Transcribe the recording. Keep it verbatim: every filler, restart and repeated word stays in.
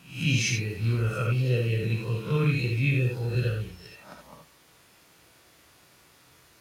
difficile di una famiglia di agricoltori che vive poveramente.